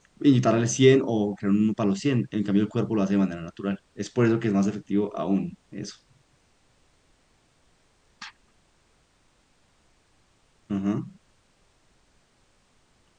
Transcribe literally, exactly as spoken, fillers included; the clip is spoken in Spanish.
inyectarle cien o crear uno para los cien. En cambio, el cuerpo lo hace de manera natural. Es por eso que es más efectivo aún eso. Ajá.